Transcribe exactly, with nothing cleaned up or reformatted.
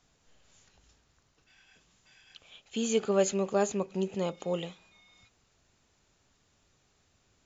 физика восьмой класс магнитное поле